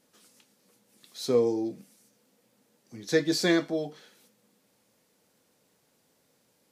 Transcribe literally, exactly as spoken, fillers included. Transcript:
So when you take your sample,